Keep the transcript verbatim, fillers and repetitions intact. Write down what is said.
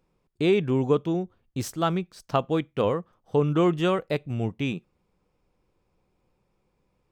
এই দুৰ্গটো ইছলামিক স্থাপত্যৰ সৌন্দৰ্য্যৰ এক মূৰ্তি।